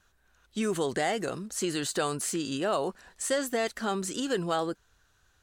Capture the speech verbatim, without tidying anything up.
Yuval Dagim, Caesarstone C E O, says that comes even while the